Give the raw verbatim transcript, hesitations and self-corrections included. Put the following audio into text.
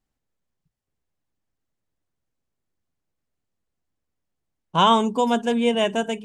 हाँ, उनको मतलब ये रहता था कि